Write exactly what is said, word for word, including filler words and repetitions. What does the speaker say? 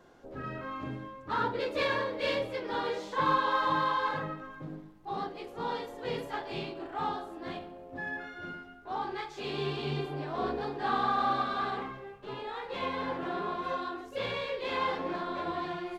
Облетел весь земной шар, подвиг свой с высоты грозной, он отчизне отдал дар, пионерам вселенной.